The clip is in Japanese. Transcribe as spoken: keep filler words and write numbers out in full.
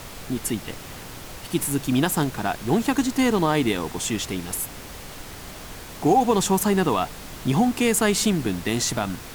について引き続き皆さんからよんひゃくじ程度のアイデアを募集しています。ご応募の詳細などは日本経済新聞電子版